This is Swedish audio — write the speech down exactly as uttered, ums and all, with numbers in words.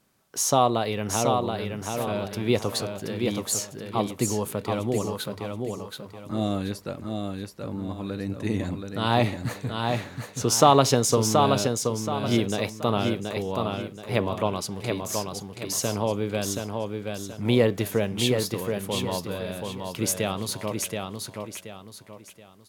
Salah i den här Salah i den här för att vi vet också att vi vet också att alltid går för att göra mål också för att göra mål också. Ja, just det. Ja, just det. Om man håller det inte igen. Nej, nej. Så Salah känns som Salah känns som givna ettan här på hemmaplan som mot hemmaplan som mot. Sen har vi väl sen har vi väl mer differential i form av Cristiano såklart Cristiano såklart Cristiano såklart Cristiano